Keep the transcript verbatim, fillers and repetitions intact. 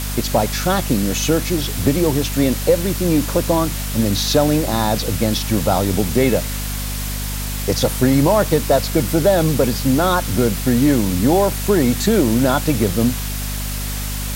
It's by tracking your searches, video history, and everything you click on, and then selling ads against your valuable data. It's a free market. That's good for them, but it's not good for you. You're free, too, not to give them